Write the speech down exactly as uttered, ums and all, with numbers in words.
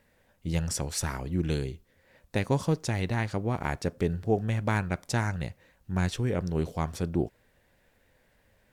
ยังสาวๆอยู่เลยแต่ก็เข้าใจได้ครับว่าอาจจะเป็นพวกแม่บ้านรับจ้างเนี่ยมาช่วยอำนวยความสะดวก